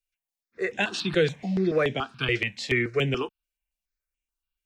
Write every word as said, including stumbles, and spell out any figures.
It actually goes all the way back, David, to when the